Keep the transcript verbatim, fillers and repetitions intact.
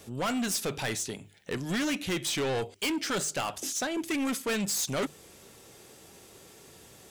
Wonders for pasting. It really keeps your interest up. Same thing with when snow